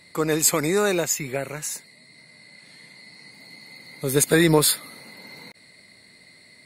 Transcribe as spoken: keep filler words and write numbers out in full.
Con el sonido de las cigarras nos despedimos.